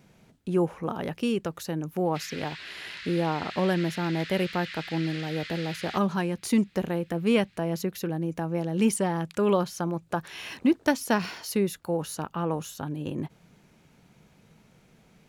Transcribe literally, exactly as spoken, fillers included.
juhlaa ja kiitoksen vuosia. Ja olemme saaneet eri paikkakunnilla jo tällaisia alhaajat synttäreitä viettää ja syksyllä niitä on vielä lisää tulossa. Mutta nyt tässä syyskuussa alussa niin